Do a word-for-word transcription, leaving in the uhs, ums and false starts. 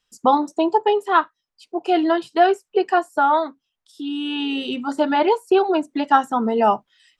bons, tenta pensar, tipo, que ele não te deu explicação que... e você merecia uma explicação melhor.